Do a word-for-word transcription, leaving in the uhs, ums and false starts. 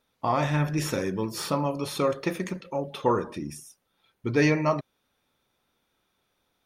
I have disabled some of the certificate authorities, but they are not